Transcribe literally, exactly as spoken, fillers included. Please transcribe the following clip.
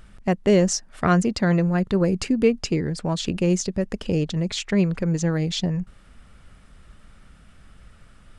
At this, Phronsie turned and wiped away two big tears while she gazed up at the cage in extreme commiseration.